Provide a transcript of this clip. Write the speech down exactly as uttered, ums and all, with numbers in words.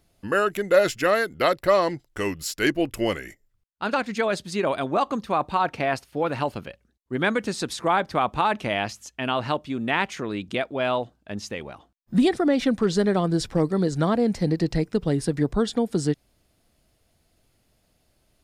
American Giant dot com, code staple twenty. I'm Doctor Joe Esposito, and welcome to our podcast, For the Health of It. Remember to subscribe to our podcasts, and I'll help you naturally get well and stay well. The information presented on this program is not intended to take the place of your personal physician.